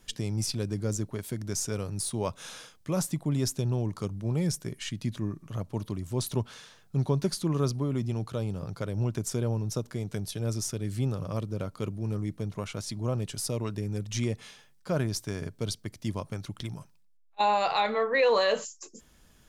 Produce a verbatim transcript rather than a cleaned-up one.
emisiile de gaze cu efect de seră în S U A. Plasticul este noul cărbune, este și titlul raportului vostru. În contextul războiului din Ucraina, în care multe țări au anunțat că intenționează să revină la arderea cărbunelui pentru a-și asigura necesarul de energie, care este perspectiva pentru climă? Uh, I'm a realist.